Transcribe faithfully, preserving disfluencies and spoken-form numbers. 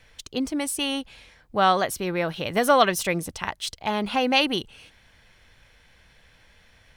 Intimacy, well, let's be real here. There's a lot of strings attached. And hey, maybe